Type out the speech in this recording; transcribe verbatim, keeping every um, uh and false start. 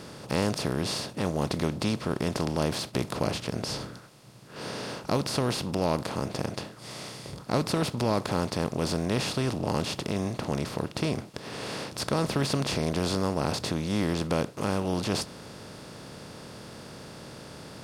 answers and want to go deeper into life's big questions. Outsource blog content. Outsource blog content was initially launched in twenty fourteen. It's gone through some changes in the last two years, but I will just